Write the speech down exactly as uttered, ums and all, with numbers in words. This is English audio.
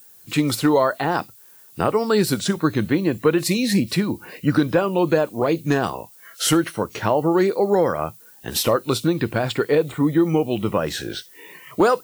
Things through our app. Not only is it super convenient, but it's easy too. You can download that right now. Search for Calvary Aurora and start listening to Pastor Ed through your mobile devices. Well,